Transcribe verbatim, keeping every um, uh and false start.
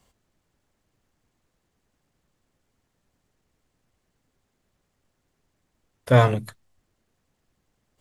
فاهمك.